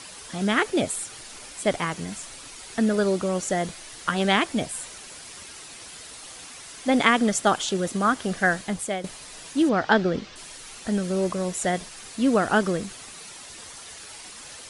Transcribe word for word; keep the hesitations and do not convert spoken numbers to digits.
"I am Agnes," said Agnes, and the little girl said, "I am Agnes." Then Agnes thought she was mocking her and said, "You are ugly," and the little girl said, "You are ugly."